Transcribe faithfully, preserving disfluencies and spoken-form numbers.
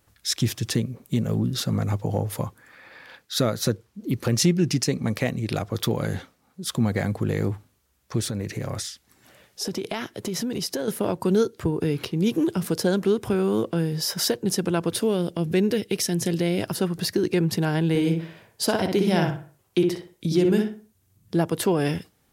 skifte ting ind og ud, som man har behov for. Så, så i princippet, de ting, man kan i et laboratorie, skulle man gerne kunne lave på sådan et her også. Så det er, det er simpelthen i stedet for at gå ned på øh, klinikken og få taget en blodprøve, og øh, så sætte den til på laboratoriet og vente x antal dage, og så få besked gennem sin egen læge, så er det her et hjemmelaboratorie,